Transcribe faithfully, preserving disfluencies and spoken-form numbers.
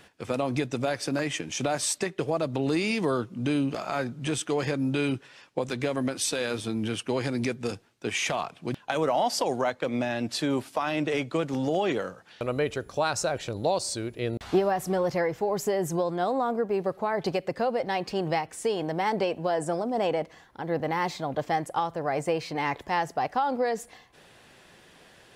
if I don't get the vaccination? Should I stick to what I believe, or do I just go ahead and do what the government says and just go ahead and get the, the shot? I would also recommend to find a good lawyer. On a major class action lawsuit in U S military forces will no longer be required to get the COVID nineteen vaccine. The mandate was eliminated under the National Defense Authorization Act passed by Congress.